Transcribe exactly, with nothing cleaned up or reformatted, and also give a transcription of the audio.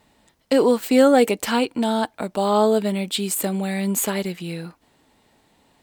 It will feel like a tight knot or ball of energy somewhere inside of you.